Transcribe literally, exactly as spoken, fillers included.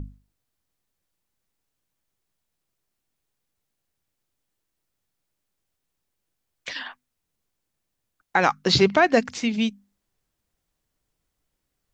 Alors, j'ai pas d'activité.